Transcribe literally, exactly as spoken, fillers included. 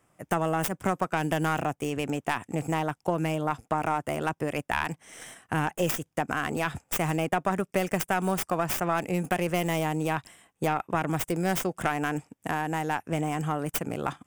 tavallaan se propagandanarratiivi, mitä nyt näillä komeilla paraateilla pyritään ää, esittämään. Ja sehän ei tapahdu pelkästään Moskovassa, vaan ympäri Venäjän ja, ja varmasti myös Ukrainan ää, näillä Venäjän hallitsemilla